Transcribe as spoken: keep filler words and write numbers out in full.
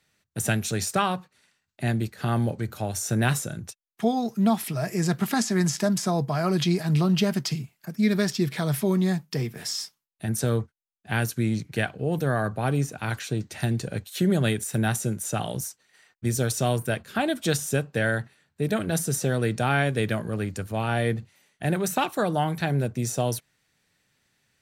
essentially stop and become what we call senescent. Paul Knopfler is a professor in stem cell biology and longevity at the University of California, Davis. And so as we get older, our bodies actually tend to accumulate senescent cells. These are cells that kind of just sit there. They don't necessarily die. They don't really divide. And it was thought for a long time that these cells